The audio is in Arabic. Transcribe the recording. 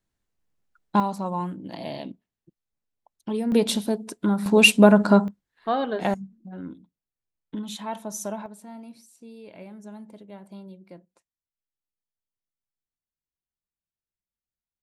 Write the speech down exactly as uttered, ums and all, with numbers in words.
اه طبعا. آه، اليوم بيتشفط مفهوش بركة. آه، خالص. مش عارفة الصراحة، بس أنا نفسي أيام زمان ترجع تاني بجد.